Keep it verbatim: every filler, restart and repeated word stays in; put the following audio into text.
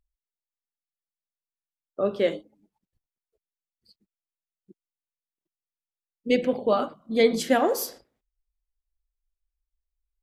Ok. Mais pourquoi? Il y a une différence?